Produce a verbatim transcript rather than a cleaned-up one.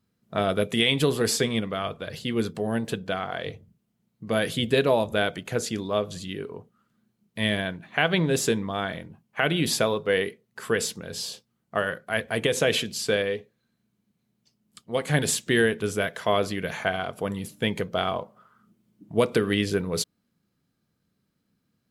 uh, that the angels are singing about, that he was born to die, but he did all of that because he loves you. And having this in mind, how do you celebrate Christmas? Or I, I guess I should say, what kind of spirit does that cause you to have when you think about what the reason was?